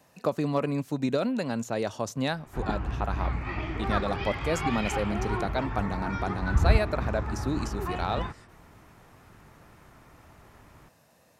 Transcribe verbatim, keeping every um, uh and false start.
Coffee Morning Fubidon dengan saya hostnya Fuad Harahap. Ini adalah podcast di mana saya menceritakan pandangan-pandangan saya terhadap isu-isu viral